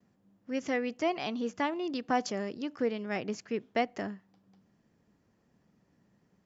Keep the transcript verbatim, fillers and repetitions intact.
With her return and his timely departure you couldn't write the script better